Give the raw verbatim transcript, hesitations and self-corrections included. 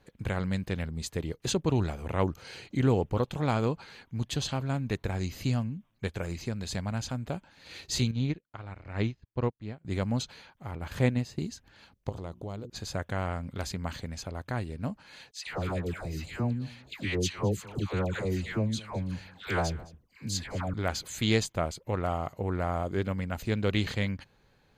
realmente en el misterio. Eso por un lado, Raúl. Y luego, por otro lado, muchos hablan de tradición, de tradición de Semana Santa, sin ir a la raíz propia, digamos, a la génesis por la cual se sacan las imágenes a la calle, ¿no? Se habla de tradición y, de hecho, fruto de la tradición son las, las fiestas o la, o la denominación de origen